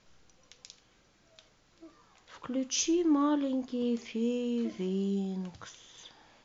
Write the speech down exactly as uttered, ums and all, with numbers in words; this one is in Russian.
включи маленькие феи винкс